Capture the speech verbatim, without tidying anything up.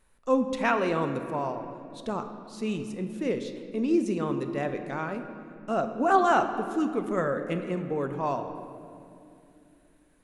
Oh, tally on the fall! Stop, seize, and fish, and easy on the davit guy. Up, well up, the fluke of her, and inboard haul.